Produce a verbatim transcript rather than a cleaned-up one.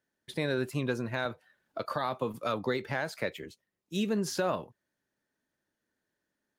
understand that the team doesn't have a crop of, of great pass catchers. Even so,